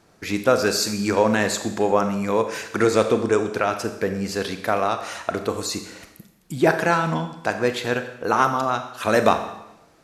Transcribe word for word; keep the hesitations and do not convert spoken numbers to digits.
žita ze svýho, ne skupovanýho, kdo za to bude utrácet peníze, říkala a do toho si jak ráno, tak večer lámala chleba.